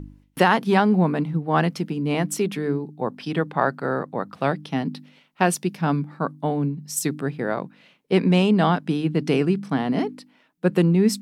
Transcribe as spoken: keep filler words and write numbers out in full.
That young woman who wanted to be Nancy Drew or Peter Parker or Clark Kent has become her own superhero. It may not be the Daily Planet, but the news